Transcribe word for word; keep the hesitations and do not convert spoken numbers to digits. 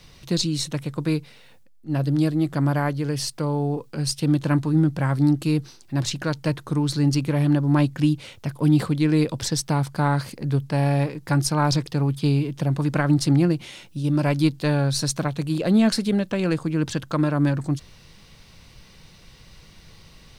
kteří se tak jakoby nadměrně kamarádili s, tou, s těmi Trumpovými právníky, například Ted Cruz, Lindsey Graham nebo Mike Lee, tak oni chodili o přestávkách do té kanceláře, kterou ti Trumpovi právníci měli, jim radit se strategií a nijak se tím netajili, chodili před kamerami a dokonce